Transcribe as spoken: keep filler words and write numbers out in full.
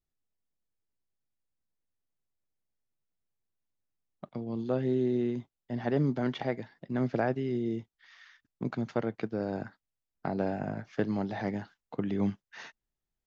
والله يعني حاليا ما بعملش حاجة، إنما في العادي ممكن أتفرج كده على فيلم ولا حاجة كل يوم.